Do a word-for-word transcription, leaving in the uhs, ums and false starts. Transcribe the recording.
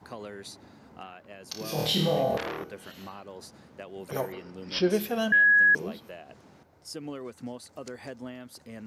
colors uh, as well. Different models that will vary in luminance and things like that. Similar with most other headlamps and